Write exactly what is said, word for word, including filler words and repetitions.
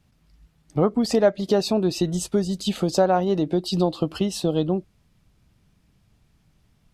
Repousser l'application de ces dispositifs aux salariés des petites entreprises serait donc